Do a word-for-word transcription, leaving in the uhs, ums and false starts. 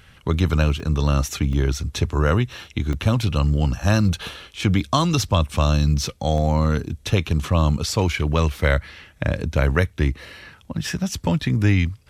were given out in the last three years in Tipperary. You could count it on one hand. Should be on-the-spot fines or taken from a social welfare uh, directly. Well, you see, that's pointing the